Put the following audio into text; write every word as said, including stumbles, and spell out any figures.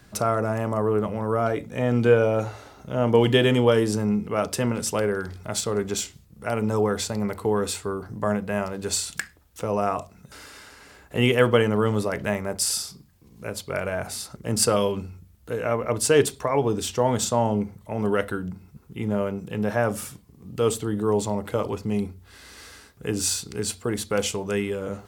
tired I am, I really don't want to write. And uh, um, but we did anyways, and about ten minutes later, I started just out of nowhere singing the chorus for Burn It Down. It just fell out. And you, everybody in the room was like, dang, that's that's badass. And so I, I would say it's probably the strongest song on the record, you know, and, and to have those three girls on a cut with me is is pretty special. They uh,